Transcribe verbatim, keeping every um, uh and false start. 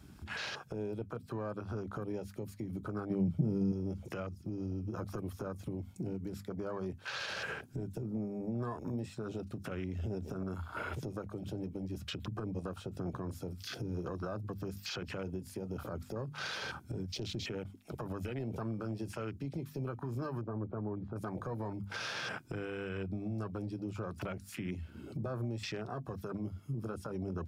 Repertuar Kory Jackowskiej w wykonaniu teatru, aktorów Teatru Bielska-Białej. No, myślę, że tutaj ten, to zakończenie będzie z przytupem, bo zawsze ten koncert od lat, bo to jest trzecia edycja de facto, cieszy się powodzeniem. Tam będzie cały piknik. W tym roku znowu mamy tam ulicę Zamkową. No, będzie dużo atrakcji. Bawmy się, a potem wracajmy do